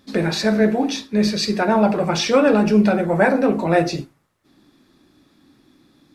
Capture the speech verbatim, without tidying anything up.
Per a ser rebuts necessitaran l'aprovació de la Junta de Govern del Col·legi.